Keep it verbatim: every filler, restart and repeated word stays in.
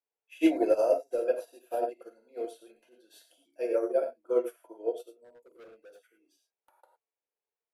She will add, diversified economy also includes a ski area and golf course, among other industries.